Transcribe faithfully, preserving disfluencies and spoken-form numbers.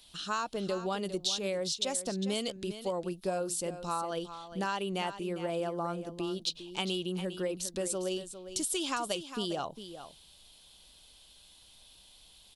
Hop into Hop one into of the chairs, the chairs just a minute, just a minute before we go, said go, Polly, Polly, nodding at the array along the beach, the beach and eating her and grapes eating her busily, busily to see how, to they, see how feel. they feel.